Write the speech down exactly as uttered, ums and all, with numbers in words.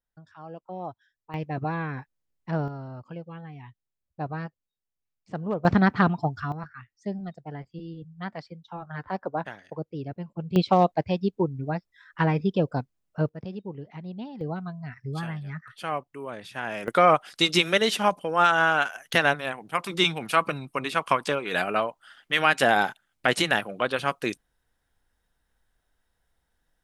งเขาแล้วก็ไปแบบว่าเออเขาเรียกว่าอะไรอ่ะแบบว่าสำรวจวัฒนธรรมของเขาอะค่ะซึ่งมันจะเป็นอะไรที่น่าจะชื่นชอบนะคะถ้าเกิดว่าใช่ปกติแล้วเป็นคนที่ชอบประเทศญี่ปุ่นหรือว่าอะไรที่เกี่ยวกับเออประเทศญี่ปุ่นหรืออนิเมะหรือว่ามังงะหรือว่าใช่ครับอะไรเงี้ยค่ะชอบด้วยใช่แล้วก็จริงๆไม่ได้ชอบเพราะว่าแค่นั้นเนี่ยผมชอบจริงๆผมชอบเป็นคนที่ชอบ คัลเจอร์ อยู่แล้วแล้วไม่ว่าจะไปที่ไหนผมก็จะชอบตื่น